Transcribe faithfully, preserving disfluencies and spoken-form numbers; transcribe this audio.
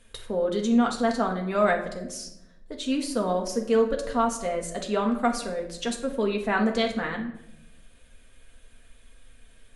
For did you not let on in your evidence that you saw Sir Gilbert Carstairs at yon crossroads just before you found the dead man?"